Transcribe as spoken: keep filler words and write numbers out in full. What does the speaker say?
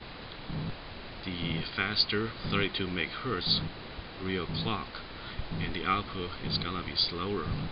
the faster thirty-two megahertz real clock, and the output is gonna be slower.